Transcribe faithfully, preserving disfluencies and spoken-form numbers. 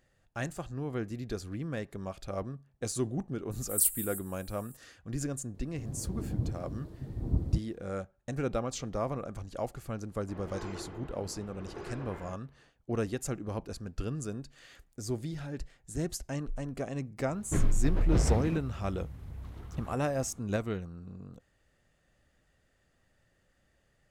Einfach nur, weil die, die das Remake gemacht haben, es so gut mit uns als Spieler gemeint haben und diese ganzen Dinge hinzugefügt haben, die äh, entweder damals schon da waren und einfach nicht aufgefallen sind, weil sie bei weitem nicht so gut aussehen oder nicht erkennbar waren, oder jetzt halt überhaupt erst mit drin sind, sowie halt selbst ein, ein, eine ganz simple Säulenhalle im allerersten Level,